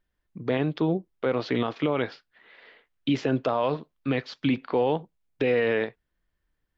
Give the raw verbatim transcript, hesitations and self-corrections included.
ven tú, pero sin las flores. Y sentados me explicó de